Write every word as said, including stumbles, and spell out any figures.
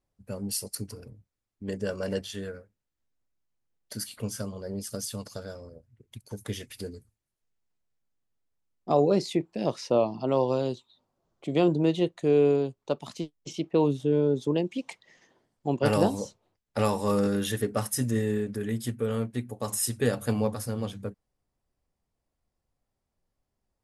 m'a permis surtout de m'aider à manager euh, tout ce qui concerne mon administration à travers euh, les cours que j'ai pu donner. Ah ouais, super ça. Alors, heu, tu viens de me dire que tu as participé aux Jeux olympiques en Alors, breakdance? alors euh, j'ai fait partie des, de l'équipe olympique pour participer. Après, moi, personnellement, j'ai pas